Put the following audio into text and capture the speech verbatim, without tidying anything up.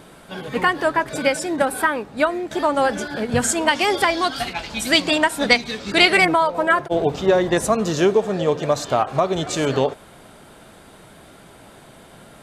関東各地で震度さん、よん規模の余震が現在も続いていますので、くれぐれもこの後沖合でさんじじゅうごふんに起きましたマグニチュード